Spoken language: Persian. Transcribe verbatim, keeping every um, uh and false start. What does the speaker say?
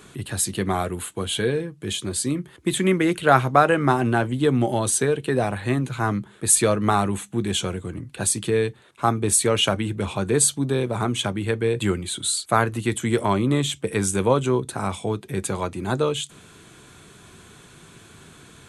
یک کسی که معروف باشه بشناسیم، میتونیم به یک رهبر معنوی معاصر که در هند هم بسیار معروف بود اشاره کنیم. کسی که هم بسیار شبیه به هادس بوده و هم شبیه به دیونیسوس. فردی که توی آیینش به ازدواج و تعهد اعتقادی نداشت